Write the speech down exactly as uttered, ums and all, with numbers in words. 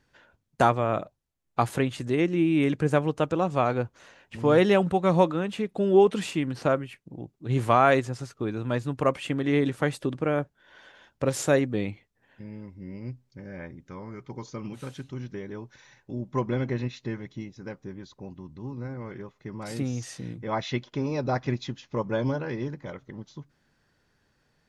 tava à frente dele e ele precisava lutar pela vaga. Tipo, Uhum. ele é um pouco arrogante com outros times, sabe? Tipo, rivais, essas coisas. Mas no próprio time ele, ele faz tudo pra, pra se sair bem. Uhum. É, então eu tô gostando muito da atitude dele. Eu, o problema que a gente teve aqui, você deve ter visto com o Dudu, né? Eu, eu fiquei Sim, mais. sim. Eu achei que quem ia dar aquele tipo de problema era ele, cara. Fiquei muito surpreso.